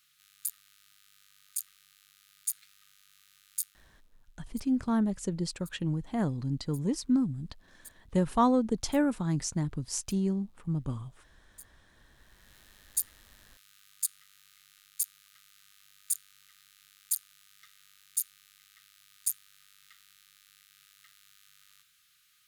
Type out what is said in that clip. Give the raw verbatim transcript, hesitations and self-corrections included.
A fitting climax of destruction withheld until this moment, there followed the terrifying snap of steel from above.